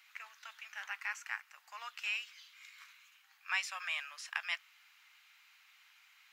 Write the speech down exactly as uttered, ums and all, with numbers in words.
que eu tô pintando a cascata. Eu coloquei mais ou menos a metade